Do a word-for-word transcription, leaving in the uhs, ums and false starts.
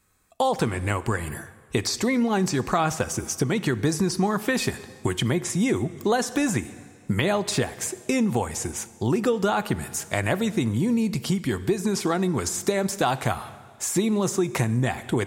Ultimate no-brainer. It streamlines your processes to make your business more efficient, which makes you less busy. Mail checks, invoices, legal documents, and everything you need to keep your business running with Stamps dot com. Seamlessly connect with